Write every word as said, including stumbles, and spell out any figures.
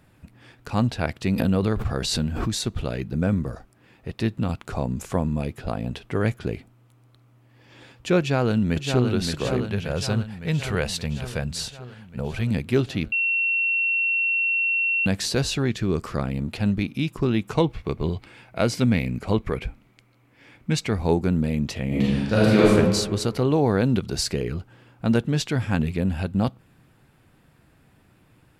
contacting another person who supplied the member. It did not come from my client directly. Judge Alan Mitchell Judge described Mitchell, it as Mitchell, an Mitchell, interesting Mitchell, defense, Mitchell, noting a guilty an accessory to a crime can be equally culpable as the main culprit. Mister Hogan maintained that the offence was at the lower end of the scale and that Mister Hannigan had not